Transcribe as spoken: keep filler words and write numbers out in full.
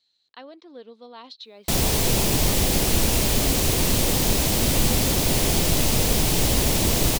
I went to Little the last year I